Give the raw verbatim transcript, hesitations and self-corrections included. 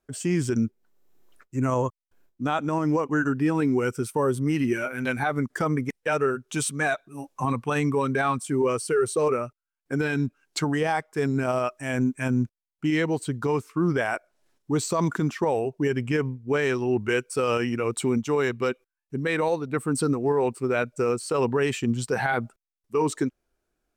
season, you know, not knowing what we were dealing with as far as media, and then having come together, just met on a plane going down to uh, Sarasota, and then to react and uh, and and be able to go through that with some control. We had to give way a little bit, uh, you know, to enjoy it, but it made all the difference in the world for that uh, celebration, just to have those con-